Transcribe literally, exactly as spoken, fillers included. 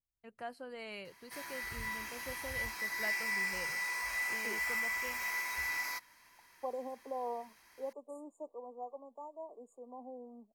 El caso de, tú dices que intentaste hacer este, platos ligeros. Eh, Sí. como que, Por ejemplo, fíjate que hice, como estaba comentando, hicimos un,